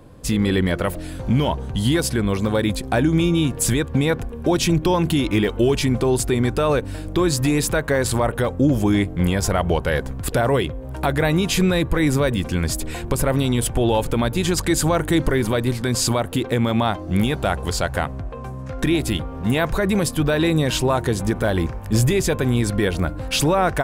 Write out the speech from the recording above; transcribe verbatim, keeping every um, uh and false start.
миллиметров. Но если нужно варить алюминий, цветмет, очень тонкие или очень толстые металлы, то здесь такая сварка, увы, не сработает. Второй. Ограниченная производительность. По сравнению с полуавтоматической сваркой, производительность сварки эм эм а не так высока. Третий. Необходимость удаления шлака с деталей. Здесь это неизбежно. Шлак,